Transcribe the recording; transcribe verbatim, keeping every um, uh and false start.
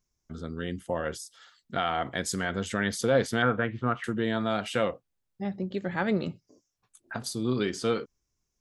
and rainforests. Um, and Samantha's joining us today. Samantha, thank you so much for being on the show. Yeah, thank you for having me. Absolutely. So